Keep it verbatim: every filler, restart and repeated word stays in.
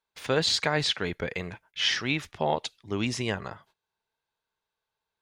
First skyscraper in Shreveport, Louisiana.